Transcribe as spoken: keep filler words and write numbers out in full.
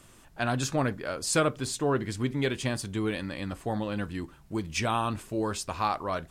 And I just want to uh, set up this story because we didn't get a chance to do it in the in the formal interview with John Force, the Hot Rod.